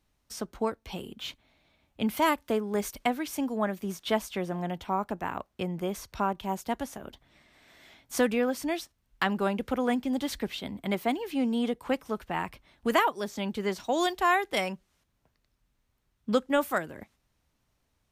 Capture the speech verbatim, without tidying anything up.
support page. In fact, they list every single one of these gestures I'm going to talk about in this podcast episode. So, dear listeners, I'm going to put a link in the description, and if any of you need a quick look back without listening to this whole entire thing, look no further.